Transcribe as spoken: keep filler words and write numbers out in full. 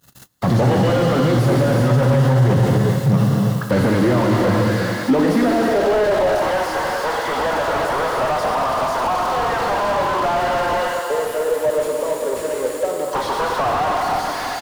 Tampoco puede dormirse, no se puede confundir. No, definitivamente. Lo que sí la gente puede hacer es que ya le parece de esta raza para la semana. Por supuesto, análisis.